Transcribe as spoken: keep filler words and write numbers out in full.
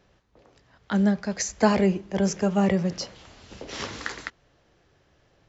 она как старый разговаривать